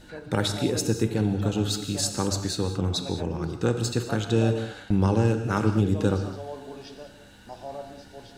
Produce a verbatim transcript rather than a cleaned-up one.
Pražský estetik Jan Mukařovský stal spisovatelem z povolání. To je prostě v každé malé národní literatuře.